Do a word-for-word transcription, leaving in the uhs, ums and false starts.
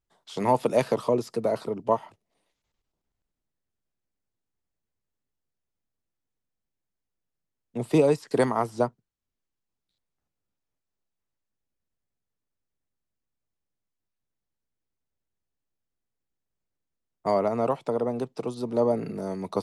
عشان هو في الاخر خالص كده اخر البحر. وفي ايس كريم عزة. اه لا، انا رحت غالبا جبت رز بلبن آه، مكسر.